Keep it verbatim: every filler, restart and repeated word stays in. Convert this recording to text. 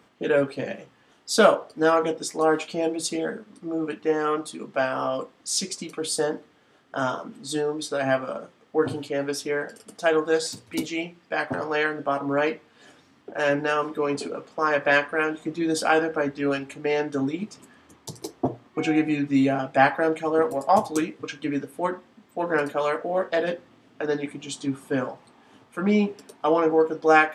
hit OK. So now I've got this large canvas here, move it down to about sixty percent um, zoom so that I have a working canvas here. Title this B G, background layer in the bottom right. And now I'm going to apply a background. You can do this either by doing Command Delete, which will give you the uh, background color, or Alt Delete, which will give you the fore foreground color, or Edit, and then you can just do Fill. For me, I want to work with black,